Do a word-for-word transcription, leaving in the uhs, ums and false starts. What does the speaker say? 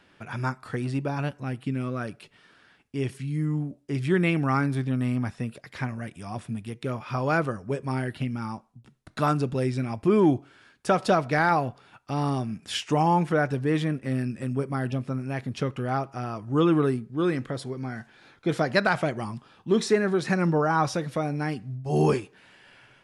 but I'm not crazy about it. Like, you know, like if you, if your name rhymes with your name, I think I kind of write you off from the get go. However, Whitmire came out, guns a-blazing. Abu, tough, tough gal, um, strong for that division. And, and Whitmire jumped on the neck and choked her out. Uh, really, really, really impressed with Whitmire. Good fight. Get that fight wrong. Luke Sanders versus Renan Barão, second fight of the night. Boy,